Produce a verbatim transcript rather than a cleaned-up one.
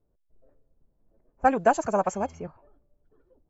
салют даша сказала посылать всех